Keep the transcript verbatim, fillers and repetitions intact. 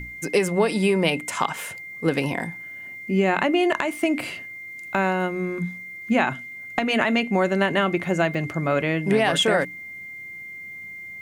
is what you make tough living here. Yeah, I mean, I think, um, yeah. I mean, I make more than that now because I've been promoted. Yeah, sure. There.